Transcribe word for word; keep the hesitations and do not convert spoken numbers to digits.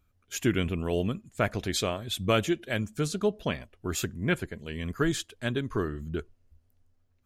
Student enrollment, faculty size, budget, and physical plant were significantly increased and improved.